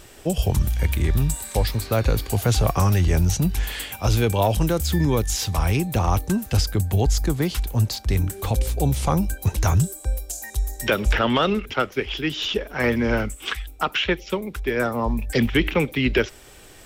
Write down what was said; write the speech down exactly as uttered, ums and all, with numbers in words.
Bochum ergeben. Forschungsleiter ist Professor Arne Jensen. Also wir brauchen dazu nur zwei Daten, das Geburtsgewicht und den Kopfumfang. Und dann? Dann kann man tatsächlich eine Abschätzung der Entwicklung, die das